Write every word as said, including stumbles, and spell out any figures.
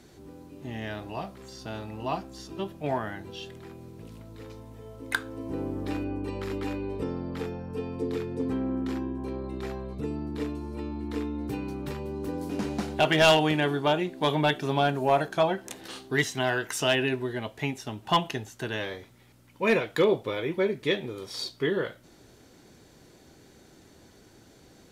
And lots and lots of orange. Happy Halloween, everybody. Welcome back to the Mind Watercolor. Reese and I are excited. We're going to paint some pumpkins today. Way to go, buddy. Way to get into the spirit.